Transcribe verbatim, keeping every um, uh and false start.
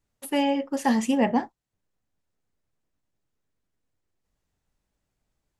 cosas así, ¿verdad?